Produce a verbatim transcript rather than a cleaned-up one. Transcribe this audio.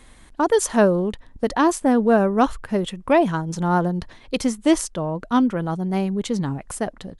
Others hold that as there were rough-coated greyhounds in Ireland, it is this dog under another name which is now accepted.